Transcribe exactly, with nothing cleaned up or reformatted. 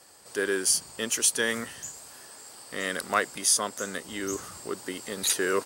that is interesting, and it might be something that you would be into.